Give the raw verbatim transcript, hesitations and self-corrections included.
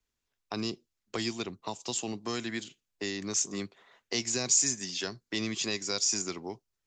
Hani bayılırım. Hafta sonu böyle bir e, nasıl diyeyim egzersiz diyeceğim. Benim için egzersizdir bu.